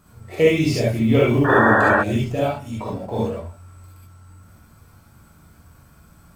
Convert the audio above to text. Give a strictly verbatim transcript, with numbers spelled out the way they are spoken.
Heidi se afilió al grupo como tecladista y como coro.